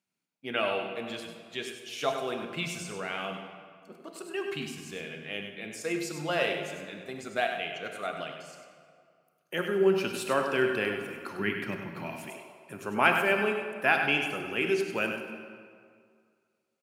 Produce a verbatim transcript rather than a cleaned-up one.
you know, and just just shuffling the pieces around. Let's put some new pieces in and, and, and save some legs and, and things of that nature. That's what I'd like to see. Everyone should start their day with a great cup of coffee. And for my family, that means the latest blend